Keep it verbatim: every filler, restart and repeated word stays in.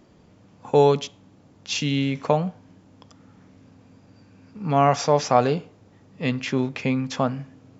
Ho Chee Kong Maarof Salleh and Chew Kheng Chuan